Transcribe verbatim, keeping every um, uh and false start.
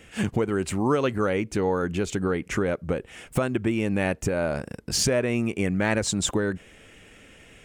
whether it's really great or just a great trip. But fun to be in that uh, setting in Madison Square.